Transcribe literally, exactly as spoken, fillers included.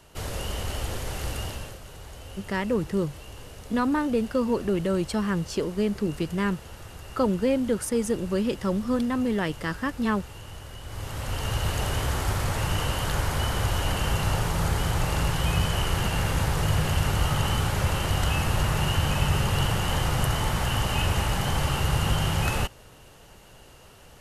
Cá đổi thưởng. Nó mang đến cơ hội đổi đời cho hàng triệu game thủ Việt Nam. Cổng game được xây dựng với hệ thống hơn năm mươi loài cá khác nhau.